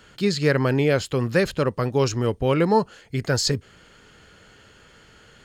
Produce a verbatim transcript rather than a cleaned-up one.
της Γερμανίας στον Δεύτερο Παγκόσμιο Πόλεμο ήταν σε